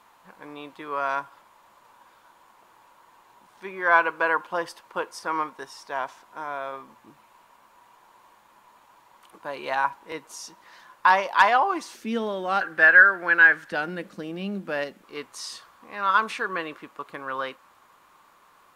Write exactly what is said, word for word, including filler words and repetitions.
I need to uh, figure out a better place to put some of this stuff. Uh, but yeah, it's I I always feel a lot better when I've done the cleaning, but it's, you know, I'm sure many people can relate.